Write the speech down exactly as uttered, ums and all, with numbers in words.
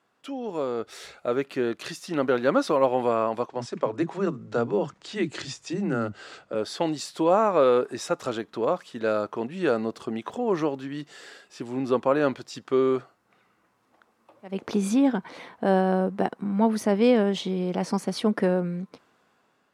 Tour euh, avec euh, Christine Imbert-Liamas. Alors on va, on va commencer par découvrir d'abord qui est Christine, euh, son histoire euh, et sa trajectoire qui l'a conduit à notre micro aujourd'hui. Si vous nous en parlez un petit peu. Avec plaisir. Euh, bah, moi, vous savez, euh, j'ai la sensation que